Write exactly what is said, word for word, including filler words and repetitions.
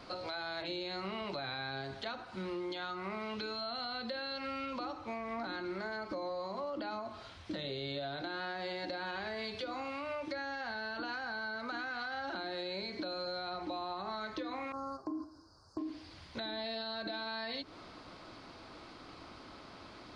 là hiện và chấp nhận đưa đến bất hạnh khổ đau, thì nay đại chúng ca la ma hãy từ bỏ chúng. Này đại